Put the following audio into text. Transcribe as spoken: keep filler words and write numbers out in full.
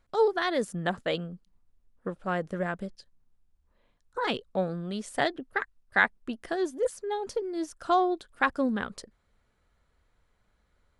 "Oh, that is nothing," replied the rabbit. "I only said crack, crack, because this mountain is called Crackle Mountain."